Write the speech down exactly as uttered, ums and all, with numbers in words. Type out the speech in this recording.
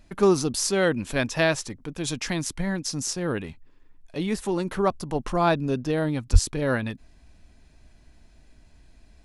article is absurd and fantastic, but there's a transparent sincerity, a youthful incorruptible pride in the daring of despair in it.